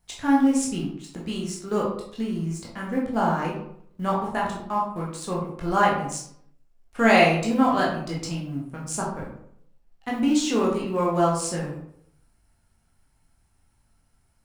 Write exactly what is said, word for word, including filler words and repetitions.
To kindly speech the beast looked pleased, and replied, not without an awkward sort of politeness, "Pray do not let me detain you from supper, and be sure that you are well served."